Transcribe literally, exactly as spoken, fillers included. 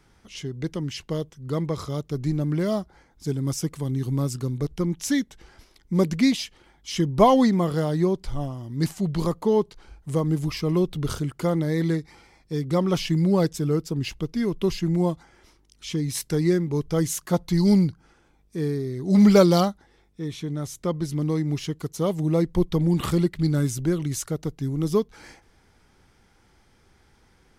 שבית המשפט, גם בהכרעת הדין המלאה, זה למעשה כבר נרמז גם בתמצית, מדגיש שבאו עם הראיות המפוברקות והמבושלות בחלקן האלה, גם לשימוע אצל היועץ המשפטי, אותו שימוע שהסתיים באותה עסקת טיעון אה, אומללה, אה, שנעשתה בזמנו עם משה קצב, ואולי פה תמון חלק מן ההסבר לעסקת הטיעון הזאת.